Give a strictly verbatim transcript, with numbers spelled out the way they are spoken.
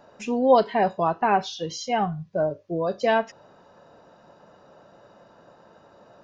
驻渥太华大使向的国家